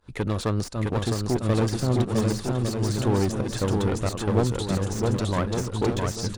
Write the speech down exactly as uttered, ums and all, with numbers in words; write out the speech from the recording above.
He could not understand what his schoolfellows found in the stories they told her about her wonderland, wonderlight, and coitus.